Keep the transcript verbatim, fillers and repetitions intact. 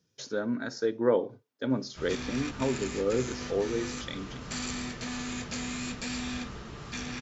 them as they grow, demonstrating how the world is always changing.